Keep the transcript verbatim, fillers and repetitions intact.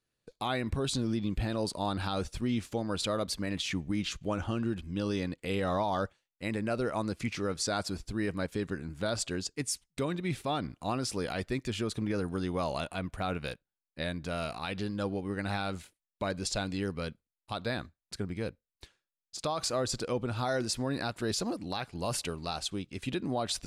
I am personally leading panels on how three former startups managed to reach one hundred million A R R, and another on the future of SaaS with three of my favorite investors. It's going to be fun. Honestly, I think the show's come together really well. I, I'm proud of it. And uh, I didn't know what we were going to have by this time of the year, but hot damn, it's going to be good. Stocks are set to open higher this morning after a somewhat lackluster last week. If you didn't watch